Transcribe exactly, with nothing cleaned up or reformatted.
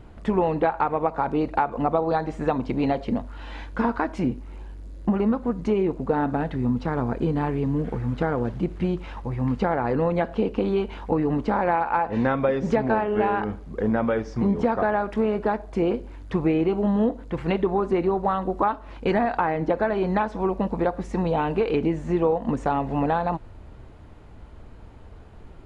tulonda ababaka nga babuyandisiza mu kibiina kino. Kaakati muleme kuddeeyo kugamba nti oyo omukyala wa N R M, oyo omukyala wa D P, oyo omukyala anoonya keekeye, oyo omukyala njagala twegatte tubeere bumu tufune eddoboozi ery'obwanguka. Era njagala yenna asobola okunkubira ku ssimu yange eri zero musanvu munaana